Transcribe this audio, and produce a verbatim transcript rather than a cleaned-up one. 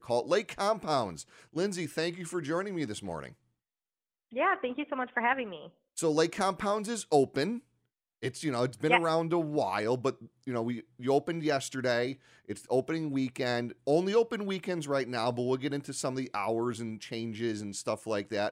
call it Lake Compounds. Lindsay, thank you for joining me this morning. Yeah, thank you so much for having me. So Lake Compounds is open. It's, you know, it's been yeah. around a while, but, you know, we you opened yesterday. It's opening weekend. Only open weekends right now, but we'll get into some of the hours and changes and stuff like that.